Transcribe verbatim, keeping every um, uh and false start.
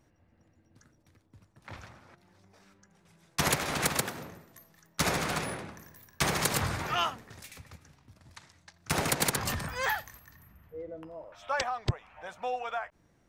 Stay hungry. There's more with that.